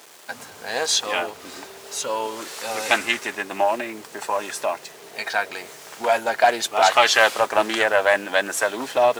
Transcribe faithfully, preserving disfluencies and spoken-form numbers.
Yeah, so yeah. so uh, you can heat it in the morning before you start. Exactly. Well, the car is packed. Dus als je programmeren wenn wenn het zal aufladen.